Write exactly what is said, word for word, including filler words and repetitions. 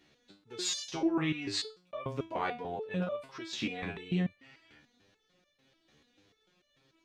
the stories of the Bible and of Christianity, and